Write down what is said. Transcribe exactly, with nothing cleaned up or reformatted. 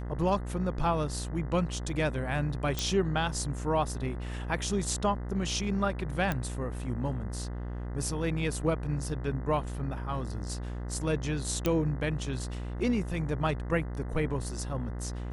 A block from the palace, we bunched together and, by sheer mass and ferocity, actually stopped the machine-like advance for a few moments. Miscellaneous weapons had been brought from the houses, sledges, stone benches, anything that might break the Quabos' helmets,